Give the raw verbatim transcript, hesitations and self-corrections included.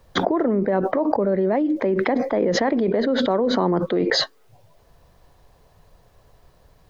Kurm peab prokuröri väiteid käte- ja särgipesust arusaamatuiks.